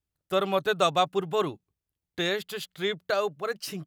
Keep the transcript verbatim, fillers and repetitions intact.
ଡାକ୍ତର ମତେ ଦବା ପୂର୍ବରୁ ଟେଷ୍ଟ ଷ୍ଟ୍ରିପ୍‌ଟା ଉପରେ ଛିଙ୍କ